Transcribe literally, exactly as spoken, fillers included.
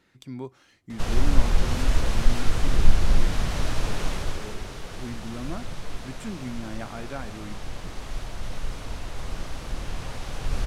Kim bu yüzlerin uygulama bütün dünyaya ayrı ayrı uygulama.